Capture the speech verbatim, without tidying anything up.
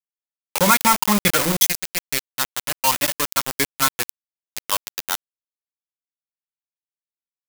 کمکم کن که به اون چیزی که قانع باشم و بتونم به